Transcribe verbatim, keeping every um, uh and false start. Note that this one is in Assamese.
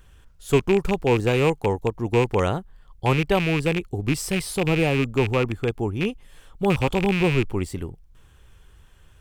চতুৰ্থ পৰ্যায়ৰ কৰ্কট ৰোগৰ পৰা অনিতা মূৰজানি অবিশ্বাস্যভাৱে আৰোগ্য হোৱাৰ বিষয়ে পঢ়ি মই হতভম্ব হৈ পৰিছিলোঁ।